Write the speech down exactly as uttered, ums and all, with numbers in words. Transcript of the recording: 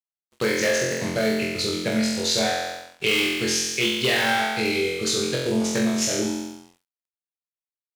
pues ya se cuenta de que pues ahorita mi esposa, eh, pues ella, eh, pues ahorita por unos temas de salud,